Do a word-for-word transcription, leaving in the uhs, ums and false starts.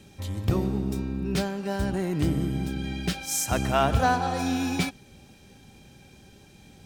気の流れに逆らい